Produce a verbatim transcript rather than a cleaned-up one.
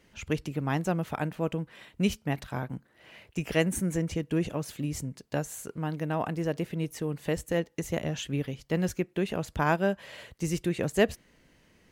sprich die gemeinsame Verantwortung, nicht mehr tragen. Die Grenzen sind hier durchaus fließend. Dass man genau an dieser Definition festhält, ist ja eher schwierig. Denn es gibt durchaus Paare, die sich durchaus selbst